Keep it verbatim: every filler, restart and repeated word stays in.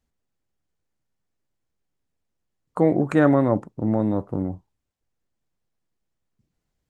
Com, o que é monó- monótono?